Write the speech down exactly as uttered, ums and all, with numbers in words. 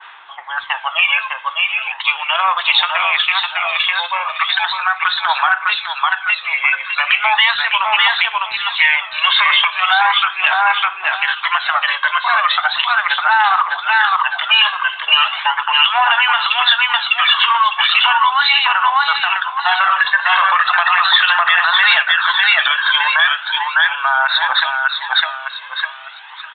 con ello, con ello, el Tribunal de Apelación de la Defensa de la Defensa la próxima semana, próximo martes, próximo martes, eh, la misma audiencia, por lo menos, por lo menos, no se resolvió nada en realidad. El tema se va a quedar más de personas sin personal, jornada, contenido, donde continúa la misma situación, la misma situación, yo no, pues yo no voy a ir, no voy a ir, no necesitaba por tomar una decisión de manera inmediata, inmediata, el tribunal, el tribunal, una situación, situación, situación.